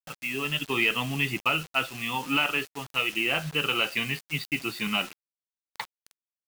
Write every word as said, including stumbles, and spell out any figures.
partido en el gobierno municipal asumió la responsabilidad de relaciones institucionales.